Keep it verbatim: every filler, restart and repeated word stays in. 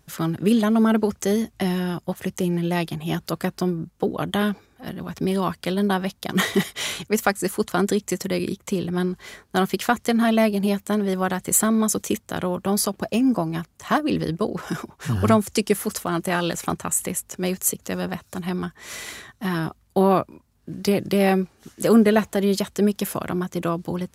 från villan de hade bott i och flyttade in i en lägenhet. Och att de båda, det var ett mirakel den där veckan. Jag vet faktiskt fortfarande inte riktigt hur det gick till. Men när de fick fatt i den här lägenheten, vi var där tillsammans och tittade. Och de sa på en gång att här vill vi bo. Mm. Och de tycker fortfarande att det är alldeles fantastiskt med utsikt över Vättern hemma. Och det, det, det underlättade ju jättemycket för dem att idag bo lite